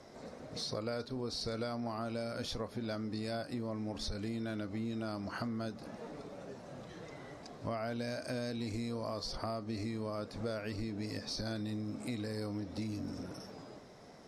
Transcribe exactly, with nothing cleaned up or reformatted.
الصلاة والسلام على أشرف الأنبياء والمرسلين نبينا محمد وعلى آله وأصحابه وأتباعه بإحسان إلى يوم الدين.